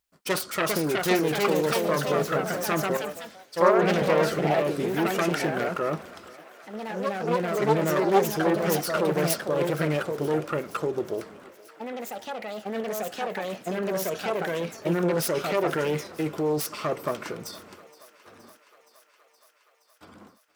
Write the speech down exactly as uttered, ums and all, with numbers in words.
Just trust me, we do need to call this from blueprint at some point. So what we're going to do is we're going to add the viewfunction macro. I'm going to leave blueprints callable by giving it blueprint callable. And I'm going to say category, and I'm going to say category, and I'm going to say category, and I'm going to say category equals H U D functions.